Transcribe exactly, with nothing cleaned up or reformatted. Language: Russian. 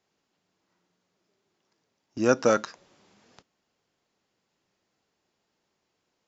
я так